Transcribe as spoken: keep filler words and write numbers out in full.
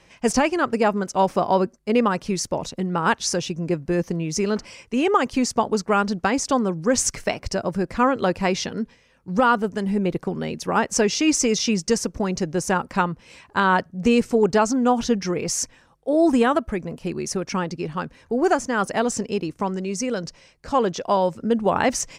has taken up the government's offer of an M I Q spot in March so she can give birth in New Zealand. The M I Q spot was granted based on the risk factor of her current location rather than her medical needs, right? So she says she's disappointed this outcome, uh, therefore does not address all the other pregnant Kiwis who are trying to get home. Well, with us now is Alison Eddy from the New Zealand College of Midwives.